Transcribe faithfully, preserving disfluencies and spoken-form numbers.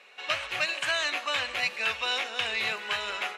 purple जान बांध गवायमा